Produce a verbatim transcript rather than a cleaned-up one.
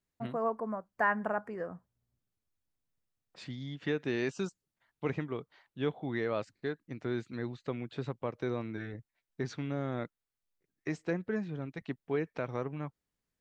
un Ujú. juego como tan rápido. Sí, fíjate, eso es, por ejemplo, yo jugué básquet, entonces me gusta mucho esa parte donde es una, está impresionante que puede tardar una